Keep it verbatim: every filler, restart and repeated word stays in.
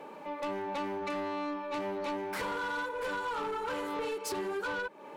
Come go with me to the